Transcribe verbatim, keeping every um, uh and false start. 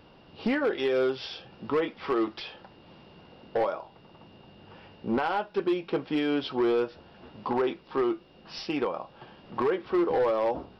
Here is grapefruit oil, not to be confused with grapefruit seed oil. Grapefruit oil